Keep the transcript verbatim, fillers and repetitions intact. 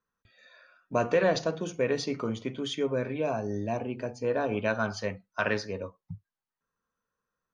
Batera estatus bereziko instituzio berria aldarrikatzera iragan zen, harrez gero.